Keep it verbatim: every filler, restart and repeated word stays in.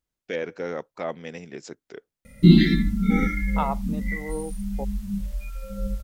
पैर का आप काम में नहीं ले सकते। आपने तो